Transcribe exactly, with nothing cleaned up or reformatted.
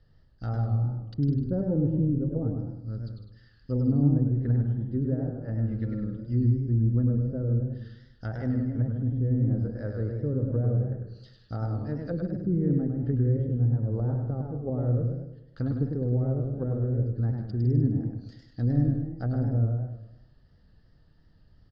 uh, to several machines at once. It's little known that you can actually do that, and you can use the Windows seven uh, internet connection sharing as a, as a sort of router. Um, and as you can see here in my configuration, I have a laptop with wireless, connected to a wireless router that's connected to the internet. And then I have a